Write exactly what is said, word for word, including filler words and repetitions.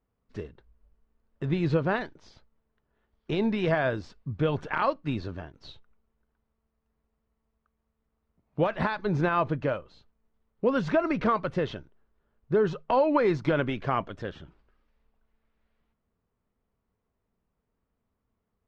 these events. Indy has built out these events. What happens now if it goes? Well, there's going to be competition. There's always going to be competition.